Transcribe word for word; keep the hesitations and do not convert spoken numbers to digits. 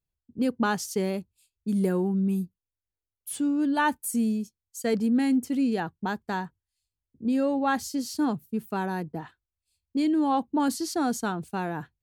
nípasẹ̀ ilẹ̀ omi tú láti sedimentary àpáta ni ó wá ṣíṣàn fífaradà. Nínú ọpọ́n ṣíṣàn Zamfara